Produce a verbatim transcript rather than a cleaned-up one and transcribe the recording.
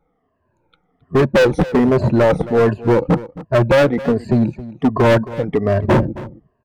Repel's famous last words were, "I die reconciled to God and to man".